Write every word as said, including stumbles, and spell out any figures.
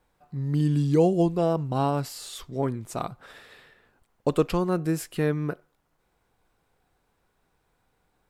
miliona mas Słońca, otoczona dyskiem